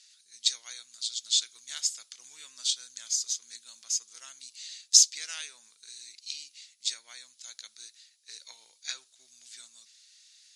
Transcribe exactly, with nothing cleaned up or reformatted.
działają na rzecz naszego miasta, promują nasze miasto, są jego ambasadorami, wspierają i działają tak, aby o Ełku mówiono